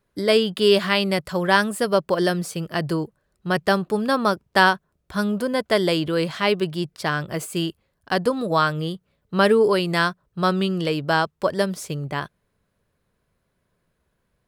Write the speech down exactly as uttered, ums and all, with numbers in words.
ꯂꯩꯒꯦ ꯍꯥꯏꯅ ꯊꯧꯔꯥꯡꯖꯕ ꯄꯣꯠꯂꯝꯁꯤꯡ ꯑꯗꯨ ꯃꯇꯝ ꯄꯨꯝꯅꯃꯛꯇ ꯐꯪꯗꯨꯅꯇ ꯂꯩꯔꯣꯏ ꯍꯥꯏꯕꯒꯤ ꯆꯥꯡ ꯑꯁꯤ ꯑꯗꯨꯝ ꯋꯥꯡꯢ, ꯃꯔꯨꯑꯣꯏꯅ ꯃꯃꯤꯡ ꯂꯩꯕ ꯄꯣꯠꯂꯝꯁꯤꯡꯗ꯫